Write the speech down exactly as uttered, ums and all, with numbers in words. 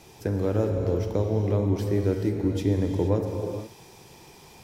Zen gara dauzkagun lan guztietatik gutxieneko bat?